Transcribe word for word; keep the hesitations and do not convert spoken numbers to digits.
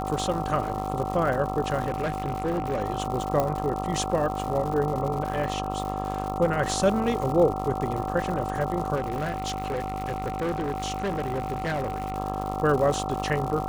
for some time, for the fire, which I had left in full blaze, was gone to a few sparks wandering among the ashes, when I suddenly awoke with the impression of having heard a latch click at the further extremity of the gallery, where was the chamber